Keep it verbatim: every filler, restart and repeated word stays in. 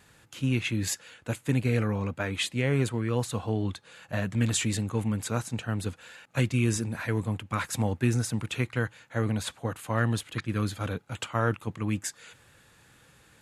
key issues that Fine Gael are all about, the areas where we also hold uh, the ministries and government. So that's in terms of ideas in how we're going to back small business in particular, how we're going to support farmers, particularly those who've had a, a tired couple of weeks.